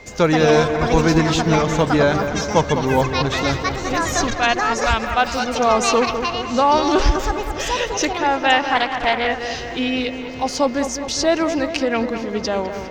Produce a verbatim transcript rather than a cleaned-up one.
Historię opowiedzieliśmy o sobie, spoko było, myślę. Jest super, poznałam bardzo dużo osób, no, ciekawe charaktery i osoby z przeróżnych kierunków i wydziałów.